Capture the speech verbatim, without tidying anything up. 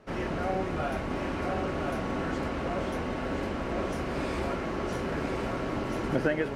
The thing is,